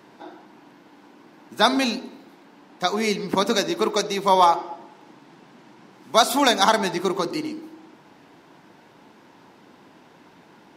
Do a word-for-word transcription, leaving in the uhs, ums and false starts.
zammil ta'wil mi foto ga dikur ko di fawa basfulen har me dikur ko dini